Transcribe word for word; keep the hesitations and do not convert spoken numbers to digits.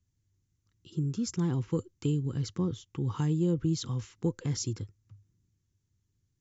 In this line of work, they were exposed to higher risk of work accident.